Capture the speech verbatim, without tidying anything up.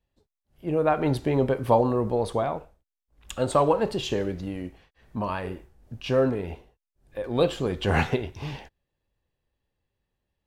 you know, that means being a bit vulnerable as well. And so I wanted to share with you my journey, literally journey,